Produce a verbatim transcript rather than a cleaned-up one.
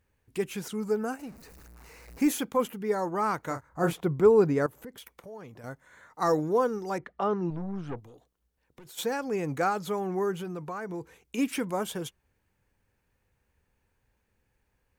get you through the night. He's supposed to be our rock, our, our stability, our fixed point, our, our one like unlosable. But sadly, in God's own words in the Bible, each of us has